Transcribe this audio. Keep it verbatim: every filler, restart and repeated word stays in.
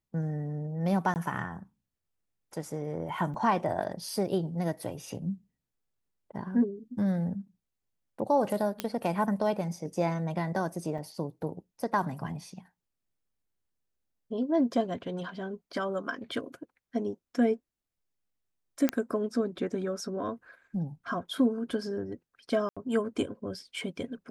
嗯，没有办法，就是很快的适应那个嘴型，对啊，嗯嗯。不过我觉得就是给他们多一点时间，每个人都有自己的速度，这倒没关系啊。诶，那你这样感觉你好像教了蛮久的，那你对这个工作你觉得有什么嗯。好处，就是比较优点或者是缺点的部